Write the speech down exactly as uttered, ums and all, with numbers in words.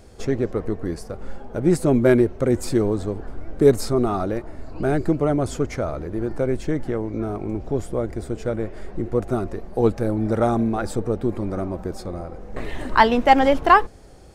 Che è proprio questa. La vista è un bene prezioso, personale, ma è anche un problema sociale. Diventare ciechi ha un, un costo anche sociale importante, oltre a un dramma e soprattutto un dramma personale. All'interno del tratto